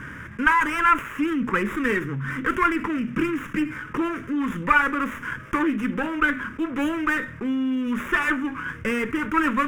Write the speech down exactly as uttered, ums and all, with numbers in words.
Na Arena cinco, é isso mesmo. Eu tô ali com o Príncipe, com os Bárbaros, Torre de Bomber, o Bomber, o Servo. É, tô levando